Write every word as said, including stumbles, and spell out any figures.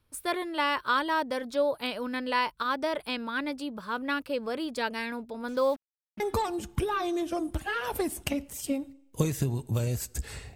मास्तरनि लाइ आला दर्जो ऐं उन्हनि लाइ आदर ऐं मान जी भावना खे वरी जाॻाइणो पवंदो।